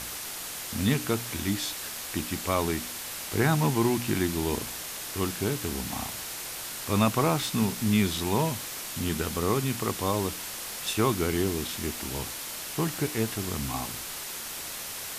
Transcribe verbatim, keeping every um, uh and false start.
Мне, как лист пятипалый, прямо в руки легло, только этого мало. Понапрасну ни зло, ни добро не пропало, все горело светло, только этого мало.